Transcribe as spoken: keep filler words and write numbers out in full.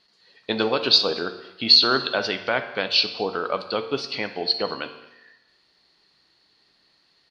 In the legislature, he served as a backbench supporter of Douglas Campbell's government.